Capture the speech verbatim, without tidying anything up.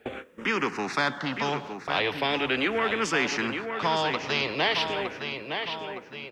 Beautiful fat people. Beautiful fat I have founded a new organization, a new organization called the National, the National, the